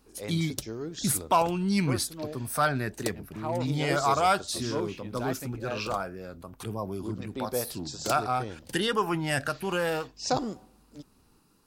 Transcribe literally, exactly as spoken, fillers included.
и исполнимость потенциальная требования. Не орать там, «давай самодержавие», там, «кровавую губню под суд», да, а требования, которые